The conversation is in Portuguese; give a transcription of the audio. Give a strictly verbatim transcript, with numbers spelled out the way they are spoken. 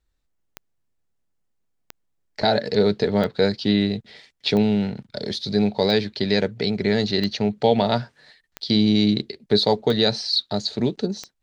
Cara, eu teve uma época que tinha um. Eu estudei num colégio que ele era bem grande, ele tinha um pomar que o pessoal colhia as, as frutas.